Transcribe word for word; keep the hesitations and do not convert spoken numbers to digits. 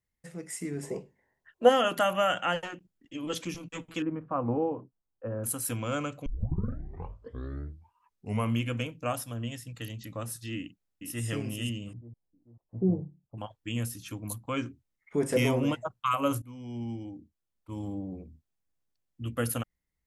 reflexivo, assim. Não, eu tava. aí Eu acho que eu juntei o que ele me falou é, essa semana com uma amiga bem próxima a mim, assim, que a gente gosta de se Sim, sim. reunir, enfim, Hum. tomar um vinho, assistir alguma coisa. Putz, é Que bom, uma né? das falas do, do, do personagem.